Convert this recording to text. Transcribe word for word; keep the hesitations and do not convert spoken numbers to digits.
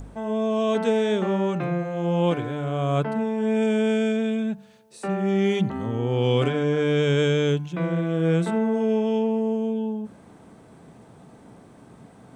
ade onore a te, Signore Gesù.